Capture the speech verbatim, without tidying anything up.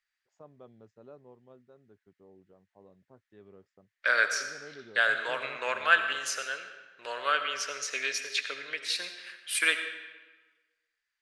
Bıraksam ben mesela normalden de kötü olacağım falan tak diye bıraksam. Evet. Yani norm- normal bir insanın normal bir insanın seviyesine çıkabilmek için sürekli